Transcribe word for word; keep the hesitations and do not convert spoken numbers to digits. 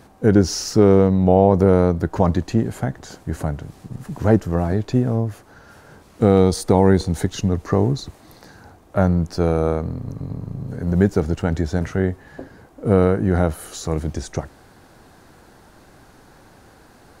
It is uh, more the, the quantity effect. You find a great variety of uh, stories and fictional prose. And um, in the midst of the twentieth century, uh, you have sort of a destruct